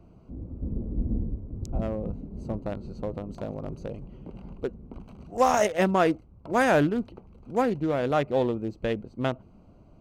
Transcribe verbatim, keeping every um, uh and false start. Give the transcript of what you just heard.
I know sometimes it's hard to understand what I'm saying. But why am I... Why I look... Why do I like all of these babies? Man,